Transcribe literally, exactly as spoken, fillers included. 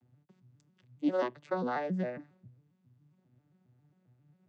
Electrolyzer.